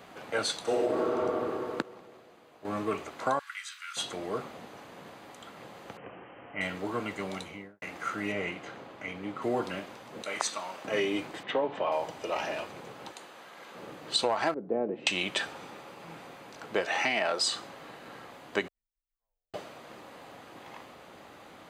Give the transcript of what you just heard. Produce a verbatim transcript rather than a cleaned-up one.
S four. We're going to go to the properties of S four. And we're going to go in here and create a new coordinate based on a control file that I have. So I have a data sheet that has the